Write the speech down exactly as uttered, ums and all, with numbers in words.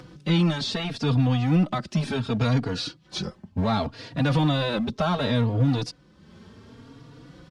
eenenzeventig miljoen actieve gebruikers. Wauw. En daarvan uh, betalen er honderd